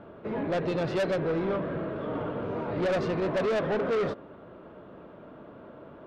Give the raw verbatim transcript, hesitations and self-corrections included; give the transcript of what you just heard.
la tenacidad que han tenido, y a la Secretaría de Deportes